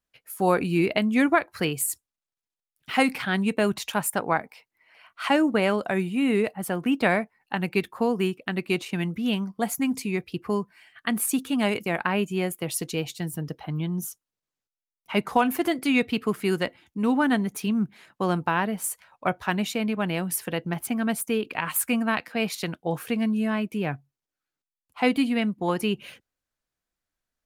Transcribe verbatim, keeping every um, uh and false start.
for you in your workplace? How can you build trust at work? How well are you as a leader and a good colleague and a good human being listening to your people and seeking out their ideas, their suggestions and opinions? How confident do your people feel that no one in the team will embarrass or punish anyone else for admitting a mistake, asking that question, offering a new idea? How do you embody